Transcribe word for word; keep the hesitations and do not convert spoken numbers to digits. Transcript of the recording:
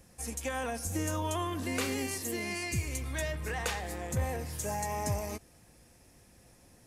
See, girl, I still won't listen. Red flag, red flag.